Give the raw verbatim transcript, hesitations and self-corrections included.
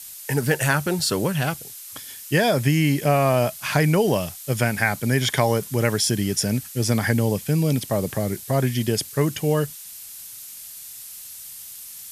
an event happened. So what happened? Yeah, the uh, Heinola event happened. They just call it whatever city it's in. It was in Heinola, Finland. It's part of the Prod- Prodigy Disc Pro Tour.